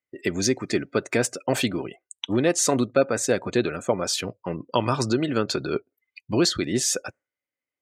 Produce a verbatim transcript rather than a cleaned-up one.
et vous écoutez le podcast Amphigouri. Vous n'êtes sans doute pas passé à côté de l'information. En, en mars deux mille vingt-deux, Bruce Willis a